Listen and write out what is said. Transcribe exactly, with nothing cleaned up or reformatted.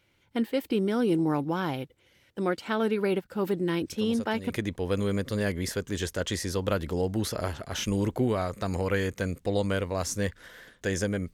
and fifty million worldwide. The mortality rate of COVID nineteen by... Niekedy povenujeme to nejak vysvetliť, že stačí si zobrať globus a, a šnúrku a tam hore je ten polomer vlastne tej Zeme